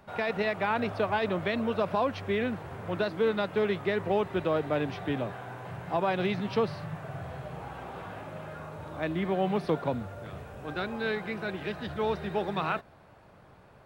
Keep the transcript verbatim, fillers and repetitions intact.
her gar nicht zu erreichen. Und wenn, muss er Foul spielen. Und das würde natürlich Gelb-Rot bedeuten bei dem Spieler. Aber ein Riesenschuss. Ein Libero muss so kommen. Ja. Und dann äh, ging es eigentlich richtig los. Die Bochumer hat